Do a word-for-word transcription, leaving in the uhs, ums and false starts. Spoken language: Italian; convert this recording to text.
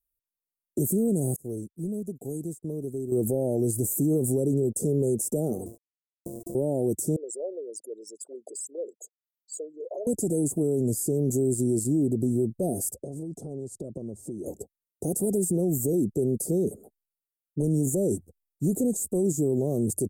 If you're an athlete, you know the greatest motivator of all is the fear of letting your teammates down. For all, a team is only as good as its weakest link. So you owe it to those wearing the same jersey as you to be your best every time you step on the field. That's why there's no vape in team. When you vape, you can expose your lungs to